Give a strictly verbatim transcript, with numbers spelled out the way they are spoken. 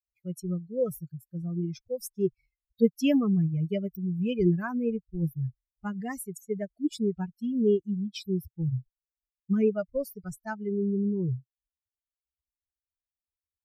хватило голоса, как сказал Мережковский, то тема моя, я в этом уверен, рано или поздно погасит все докучные партийные и личные споры. Мои вопросы поставлены не мною.